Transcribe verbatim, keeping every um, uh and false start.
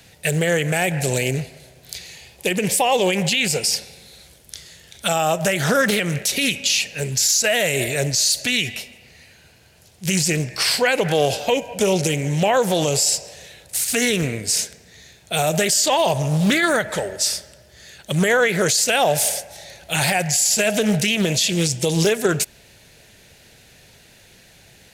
and Mary Magdalene, they've been following Jesus. Uh, they heard him teach and say and speak these incredible, hope-building, marvelous things. Uh, they saw miracles. Uh, Mary herself uh, had seven demons. She was delivered